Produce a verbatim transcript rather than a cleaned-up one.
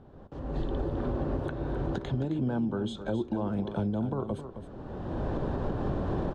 The committee members outlined a number of